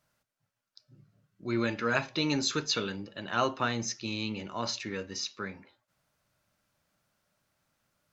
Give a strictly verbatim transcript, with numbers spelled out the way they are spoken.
We went rafting in Switzerland and alpine skiing in Austria this spring.